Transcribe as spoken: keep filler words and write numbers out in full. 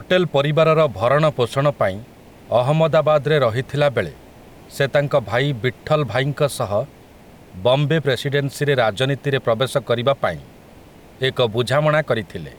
ପଟେଲ ପରିବାରର ଭରଣ ପୋଷଣ ପାଇଁ ଅହମଦାବାଦରେ ରହିଥିଲା ବେଳେ ସେ ତାଙ୍କ ଭାଇ ବିଠ୍ଠଲ ଭାଇଙ୍କ ସହ ବମ୍ବେ ପ୍ରେସିଡେନ୍ସିରେ ରାଜନୀତିରେ ପ୍ରବେଶ କରିବା ପାଇଁ ଏକ ବୁଝାମଣା କରିଥିଲେ ।